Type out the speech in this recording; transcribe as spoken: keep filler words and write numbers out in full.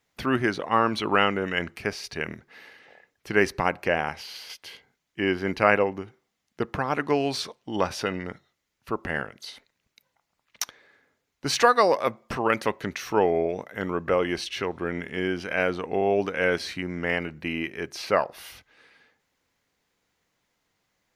threw his arms around him and kissed him. Today's podcast is entitled The Prodigal's Lesson for Parents. The struggle of parental control and rebellious children is as old as humanity itself.